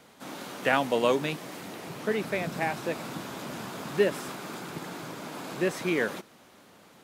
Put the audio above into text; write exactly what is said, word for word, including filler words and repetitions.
down below me. Pretty fantastic. This, this here